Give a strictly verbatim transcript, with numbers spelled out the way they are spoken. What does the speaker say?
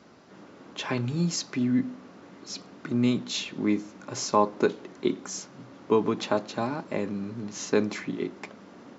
Chinese Spinach with Assorted Eggs Bubur Cha Cha and Century Egg